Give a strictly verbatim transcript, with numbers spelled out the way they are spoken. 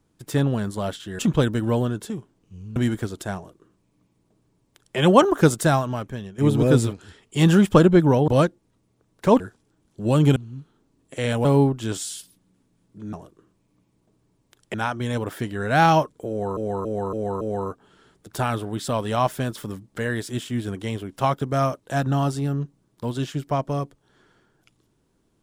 to ten wins last year. She played a big role in it too. Mm-hmm. Maybe because of talent. And it wasn't because of talent, in my opinion. It was it because wasn't. of injuries played a big role, but coach wasn't going to, mm-hmm. and so just talent. And not being able to figure it out, or, or, or, or, or the times where we saw the offense for the various issues in the games we've talked about ad nauseum, those issues pop up.